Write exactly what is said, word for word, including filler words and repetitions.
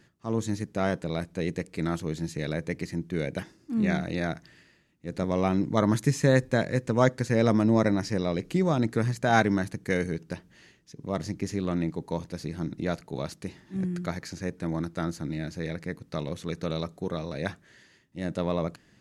halusin sitten ajatella, että itsekin asuisin siellä ja tekisin työtä. Mm. Ja, ja, ja tavallaan varmasti se, että, että vaikka se elämä nuorena siellä oli kiva, niin kyllähän sitä äärimmäistä köyhyyttä varsinkin silloin niin kuin kohtasi ihan jatkuvasti. Mm. Että kahdeksankymmentäseitsemän vuonna Tansania ja sen jälkeen, kun talous oli todella kuralla ja, ja tavallaan